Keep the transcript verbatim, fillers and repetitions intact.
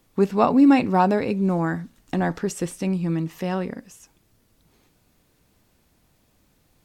with what we might rather ignore in our persisting human failures.